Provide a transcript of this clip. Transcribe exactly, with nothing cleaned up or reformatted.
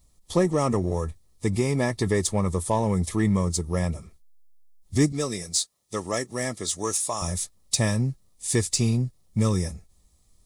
Playground Award. The game activates one of the following three modes at random. Big Millions. The right ramp is worth five, ten, fifteen million.